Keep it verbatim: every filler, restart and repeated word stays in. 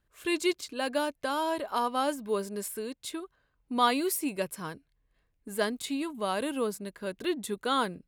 فرٛجچ لگاتار آواز بوزنہٕ سۭتۍ چھُ مایوٗسی گژھان، زن چھُ یہِ وارٕ روزنہٕ خٲطرٕ جُکان۔